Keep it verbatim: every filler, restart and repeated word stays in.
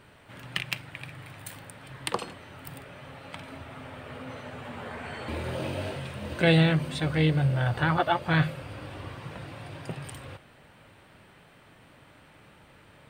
Ok em, sau khi mình tháo hết ốc ha,